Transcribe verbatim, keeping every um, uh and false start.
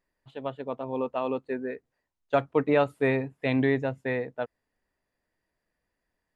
আশেপাশে কথা হলো তাহলে হচ্ছে যে চটপটি আছে, স্যান্ডউইচ আছে, তার